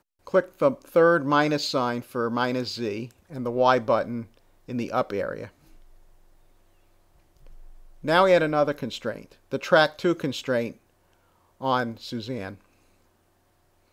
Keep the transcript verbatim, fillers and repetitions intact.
Click the third minus sign for minus Z and the Y button in the up area. Now we add another constraint, the track two constraint on Suzanne.